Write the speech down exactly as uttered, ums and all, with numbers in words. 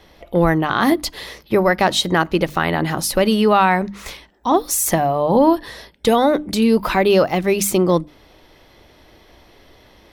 or not. Your workout should not be defined on how sweaty you are. Also, don't do cardio every single day.